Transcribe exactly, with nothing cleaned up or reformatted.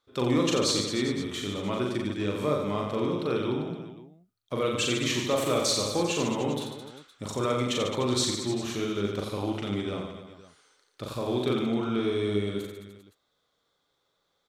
טעויות שעשיתי, וכשלמדתי בדיעבד מה הטעויות האלו, אבל כשהייתי שותף להצלחות שונות, אני יכול להגיד שהכל זה סיפור של תחרות למידה. תחרות אל מול